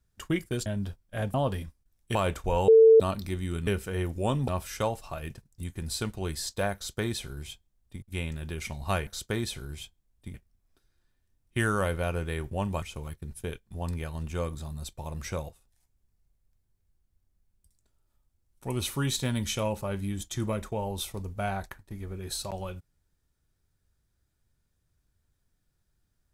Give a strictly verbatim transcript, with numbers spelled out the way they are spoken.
tweak this and add finality. If by twelve does not give you an if a one enough shelf height, you can simply stack spacers to gain additional height. Spacers to get. Here I've added a one by so I can fit one gallon jugs on this bottom shelf. For this freestanding shelf, I've used two by twelves for the back to give it a solid